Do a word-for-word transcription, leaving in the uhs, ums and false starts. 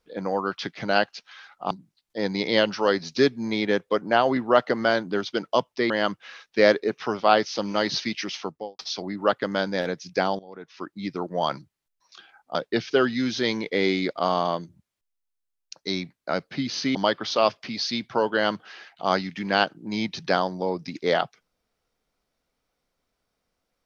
in order to connect. Um, and the Androids didn't need it, but now we recommend, there's been update that it provides some nice features for both. So we recommend that it's downloaded for either one. Uh, if they're using a, um, a, a P C, a Microsoft P C program, uh, you do not need to download the app.